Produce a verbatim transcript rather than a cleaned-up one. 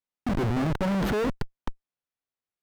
with one point four